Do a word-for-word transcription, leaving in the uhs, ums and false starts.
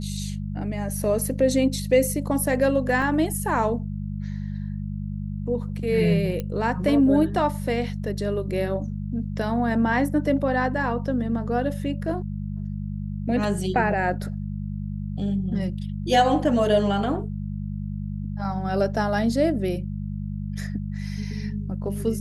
a minha sócia para a gente ver se consegue alugar mensal. Porque É, lá tem boa, né? muita oferta de aluguel. Então é mais na temporada alta mesmo. Agora fica muito Vazio. parado. Uhum. É. E ela não tá morando lá, não? Não, ela tá lá em G V. Hum, Uma confusão. entendi.